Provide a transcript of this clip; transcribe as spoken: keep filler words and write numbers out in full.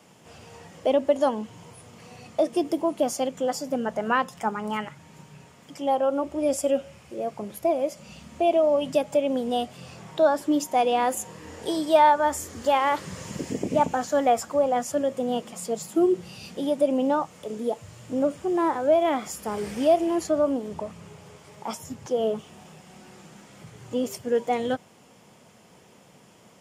Pero perdón, es que tengo que hacer clases de matemática mañana. Y claro, no pude hacer video con ustedes, pero hoy ya terminé todas mis tareas y ya vas, ya, ya pasó la escuela, solo tenía que hacer Zoom y ya terminó el día. Nos van a ver hasta el viernes o domingo, así que disfrútenlo.